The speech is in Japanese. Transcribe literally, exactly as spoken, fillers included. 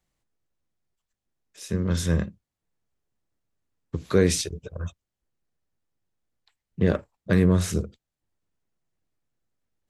すいません。うっかりしちゃった。いや、あります。